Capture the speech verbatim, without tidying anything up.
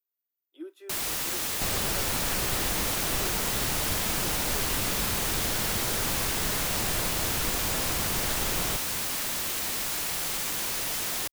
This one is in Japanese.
YouTube